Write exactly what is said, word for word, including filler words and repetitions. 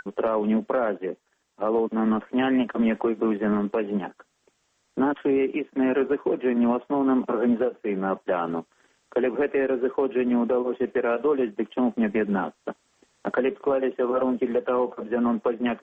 у траўні ў Празе, галоўным натхняльнікам якой быў Зенон Пазняк. Нашыя існыя разыходжанні ў асноўным арганізацыйнага пляну. Калі б гэтыя разыходжанні ўдалося пераадолець, дык чаму б не аб'яднацца? А калі б склаліся варункі для таго, каб Зенон Пазняк